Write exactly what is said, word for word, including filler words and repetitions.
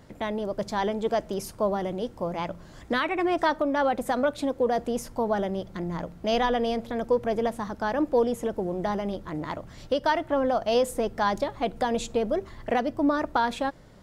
నాటడాన్ని ఒక ఛాలెంజ్గా తీసుకోవాలని కోరారు. నాటడమే కాకుండా వాటి సంరక్షణ కూడా తీసుకోవాలని అన్నారు. నేరాల నియంత్రణకు ప్రజల సహకారం పోలీసులకు ఉండాలని అన్నారు. ఈ కార్యక్రమంలో ఏఎస్ఐ కాజా, హెడ్ కానిస్టేబుల్ రవికుమార్ పాషా,